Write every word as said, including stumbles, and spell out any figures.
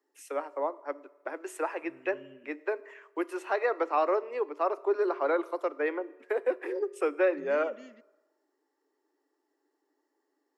السباحة طبعًا، باحب باحب السباحة جدًا، إمم. جدًا which is حاجة بتعرّضني وبتعرّض كل اللي حواليّا للخطر دايمًا صدّقني ليه، آه. ليه، ليه؟